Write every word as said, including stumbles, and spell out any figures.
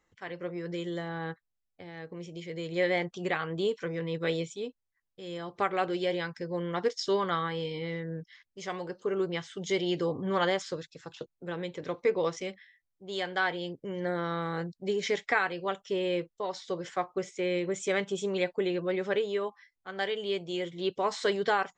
fare proprio del, eh, come si dice, degli eventi grandi proprio nei paesi. E ho parlato ieri anche con una persona e mm, diciamo che pure lui mi ha suggerito, non adesso perché faccio veramente troppe cose, di andare in, in, eh, di cercare qualche posto che fa queste- questi eventi simili a quelli che voglio fare io, andare lì e dirgli posso aiutarti